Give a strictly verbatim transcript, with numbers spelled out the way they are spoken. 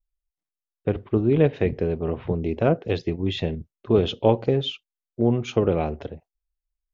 Per produir l'efecte de profunditat es dibuixen dues oques un sobre l'altre.